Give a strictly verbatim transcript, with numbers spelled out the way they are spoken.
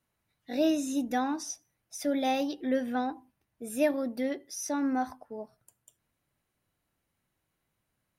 Résidence Soleil Levant, zéro deux, cent Morcourt